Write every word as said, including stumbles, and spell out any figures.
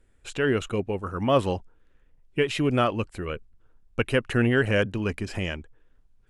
stereoscope over her muzzle, yet she would not look through it, but kept turning her head to lick his hand.